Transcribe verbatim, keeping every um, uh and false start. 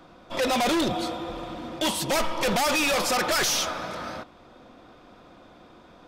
के नमरूद, उस वक्त के बागी और सरकश